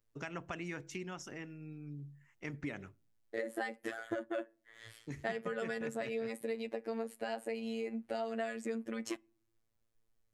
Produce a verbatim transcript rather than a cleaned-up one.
tocar los palillos chinos en, en piano. Exacto. Ay, por lo menos ahí una estrellita, ¿cómo estás? Ahí en toda una versión trucha.